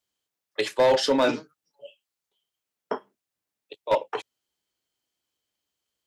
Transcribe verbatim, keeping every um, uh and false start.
Ich war auch schon mal. Ich war, ich